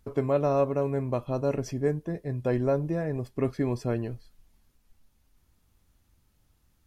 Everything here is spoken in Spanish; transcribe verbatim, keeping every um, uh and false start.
Guatemala abra una embajada residente en Tailandia en los próximos años.